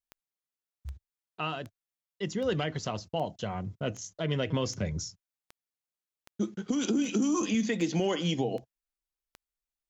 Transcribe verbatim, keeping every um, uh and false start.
Uh, it's really Microsoft's fault, John. That's, I mean, like most things. Who who who, who you think is more evil?